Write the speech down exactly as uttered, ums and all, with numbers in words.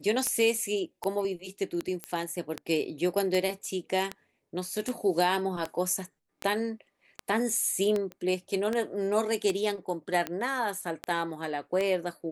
Yo no sé si cómo viviste tú tu infancia, porque yo cuando era chica, nosotros jugábamos a cosas tan, tan simples que no, no requerían comprar nada, saltábamos a la cuerda,